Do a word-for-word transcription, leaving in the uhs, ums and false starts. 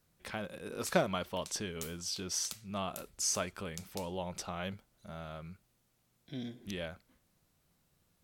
kind of it's kind of my fault too. Is just not cycling for a long time. Um, mm. Yeah.